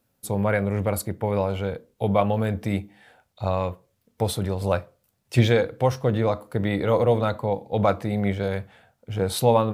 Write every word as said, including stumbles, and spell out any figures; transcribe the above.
Som Marian Ružbarský povedal, že oba momenty uh, posúdil zle. Čiže poškodil ako keby rovnako oba týmy, že, že Slovan